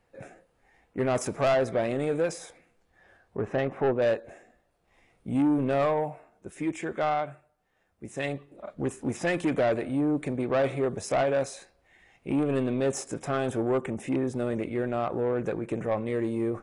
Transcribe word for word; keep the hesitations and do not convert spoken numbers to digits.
You're not surprised by any of this. We're thankful that you know the future, God. We thank, we thank you, God, that you can be right here beside us, even in the midst of times where we're confused, knowing that you're not, Lord, that we can draw near to you.